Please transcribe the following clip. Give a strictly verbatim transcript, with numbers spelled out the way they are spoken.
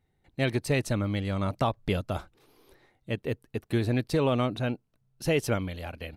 neljäkymmentäseitsemän miljoonaa tappiota. Että et, et kyllä se nyt silloin on sen seitsemän miljardin